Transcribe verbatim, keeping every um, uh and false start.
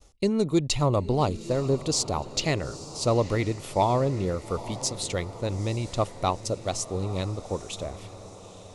In the good town of Blythe there lived a stout tanner, celebrated far and near for feats of strength and many tough bouts at wrestling and the quarterstaff.